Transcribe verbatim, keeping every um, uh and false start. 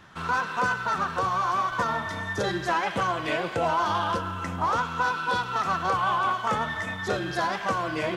哈哈哈哈哈，正在好年华，啊哈哈哈哈哈，正在好年